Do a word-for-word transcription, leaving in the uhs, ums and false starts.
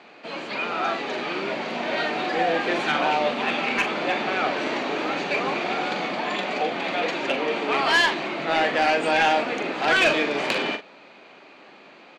Alright guys, I have, I can do this.